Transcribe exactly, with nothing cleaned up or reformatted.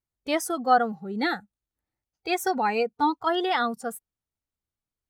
त्यसो गरौँ होइन? त्यसोभए तँ कहिले आउँछस्?